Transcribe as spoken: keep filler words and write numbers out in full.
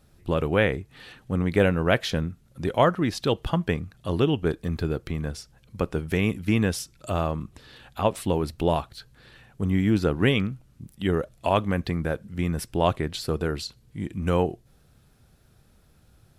blood away. When we get an erection, the artery is still pumping a little bit into the penis, but the vein, venous um, outflow is blocked. When you use a ring, you're augmenting that venous blockage, so there's no